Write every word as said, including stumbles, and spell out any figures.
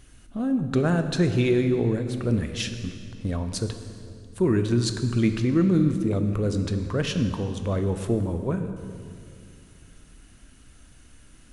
"I'm glad to hear your explanation," he answered, "for it has completely removed the unpleasant impression caused by your former wealth."